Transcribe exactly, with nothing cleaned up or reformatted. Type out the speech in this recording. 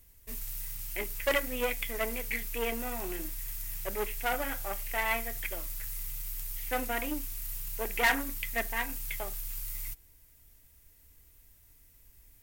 and put away till the next day morning, about four or five o'clock. Somebody would go to the bank top